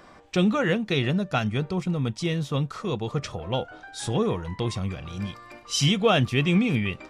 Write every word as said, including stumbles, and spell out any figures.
整个人给人的感觉都是那么尖酸刻薄和丑陋，所有人都想远离你。习惯决定命运，